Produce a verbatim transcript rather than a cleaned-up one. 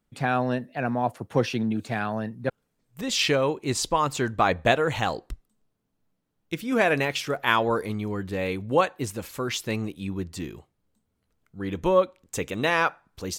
talent, and I'm all for pushing new talent. This show is sponsored by BetterHelp. If you had an extra hour in your day, what is the first thing that you would do? Read a book, take a nap, play